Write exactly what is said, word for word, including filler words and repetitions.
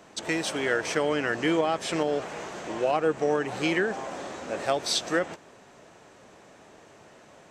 In this case, we are showing our new optional waterboard heater that helps strip